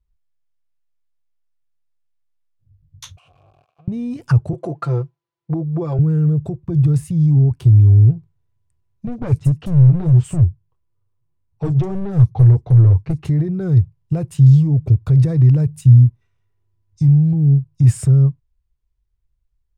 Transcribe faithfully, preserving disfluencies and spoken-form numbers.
Ní àkókò kan, gbogbo àwọn ẹranko péjọ sí ihò kìnìún. Nígbà tí kìnìún náà ń sùn, ọjọ́ náà kọ̀lọ̀kọ̀lọ̀ kékeré náà láti yí okùn kan jáde láti inú iṣan